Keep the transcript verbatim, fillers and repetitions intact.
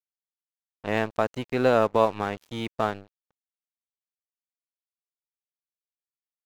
I am particular about my Hee Pan.